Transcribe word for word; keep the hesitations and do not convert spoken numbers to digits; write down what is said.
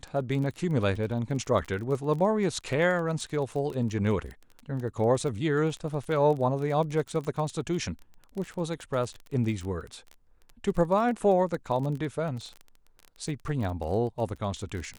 had been accumulated and constructed with laborious care and skilful ingenuity, during a course of years to fulfill one of the objects of the Constitution, which was expressed in these words: to provide for the common defense. See Preamble of the Constitution.